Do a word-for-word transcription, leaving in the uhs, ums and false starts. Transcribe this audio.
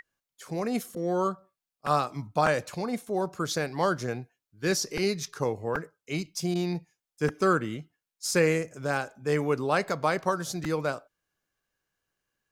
twenty-four uh, by a twenty-four percent margin. This age cohort, eighteen to thirty, say that they would like a bipartisan deal that